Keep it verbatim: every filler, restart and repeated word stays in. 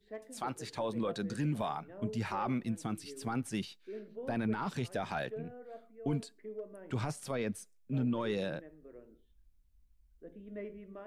zwanzigtausend Leute drin waren und die haben in zwanzig zwanzig deine Nachricht erhalten und du hast zwar jetzt eine neue